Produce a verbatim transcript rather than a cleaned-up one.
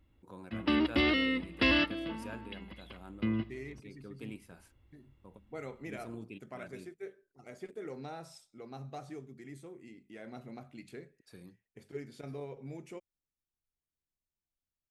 con herramientas de inteligencia artificial, digamos, estás trabajando, sí, ¿qué, sí, sí, qué sí, utilizas? Sí. Bueno, mira, para, para decirte, para decirte lo, más, lo más básico que utilizo y, y además lo más cliché, sí. Estoy utilizando mucho